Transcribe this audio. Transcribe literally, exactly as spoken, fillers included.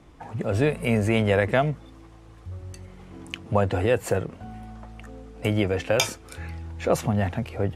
hogy az ő, én, az én gyerekem, majd, hogy egyszer négy éves lesz, és azt mondják neki, hogy